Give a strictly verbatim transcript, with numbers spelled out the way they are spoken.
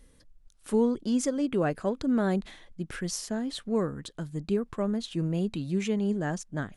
Full easily do I call to mind the precise words of the dear promise you made to Eugenie last night.